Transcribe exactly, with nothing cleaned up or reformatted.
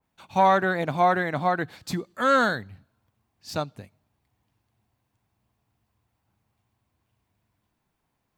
harder and harder and harder to earn something.